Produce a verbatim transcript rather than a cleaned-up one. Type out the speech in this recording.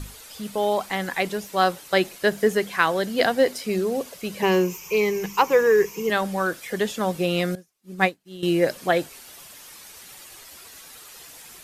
people, and I just love like the physicality of it too, because in other, you know, more traditional games, you might be like